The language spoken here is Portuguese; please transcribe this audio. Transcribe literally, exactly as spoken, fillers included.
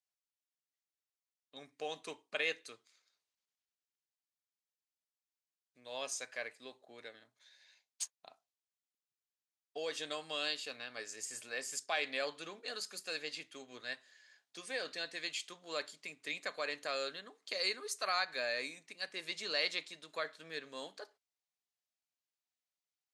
Um ponto preto. Nossa, cara, que loucura, meu. Hoje não mancha, né? Mas esses, esses painel duram menos que os T V de tubo, né? Tu vê, eu tenho uma T V de tubo aqui, tem trinta, quarenta anos e não quer e não estraga. Aí tem a T V de L E D aqui do quarto do meu irmão, tá